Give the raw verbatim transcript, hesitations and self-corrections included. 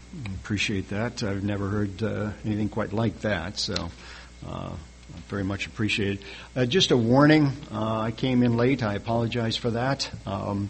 Appreciate that. I've never heard uh, anything quite like that, so uh, very much appreciated. Uh, just a warning, uh, I came in late. I apologize for that. Um,